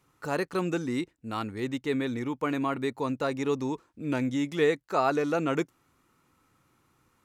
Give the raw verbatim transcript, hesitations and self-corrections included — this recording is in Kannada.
ಕಾರ್ಯಕ್ರಮ್ದಲ್ಲಿ ನಾನ್ ವೇದಿಕೆ ಮೇಲ್ ನಿರೂಪಣೆ ಮಾಡ್ಬೇಕು ಅಂತಾಗಿರೋದು ನಂಗೀಗ್ಲೇ ಕಾಲೆಲ್ಲ ನಡುಗ್ತಿದೆ.